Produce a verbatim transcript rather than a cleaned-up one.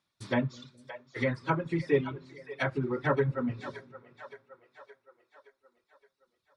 bench against Coventry City after recovering from injury.